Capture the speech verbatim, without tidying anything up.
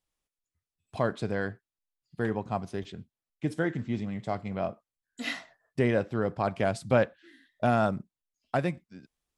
part to their variable compensation. It gets very confusing when you're talking about data through a podcast, but um, I think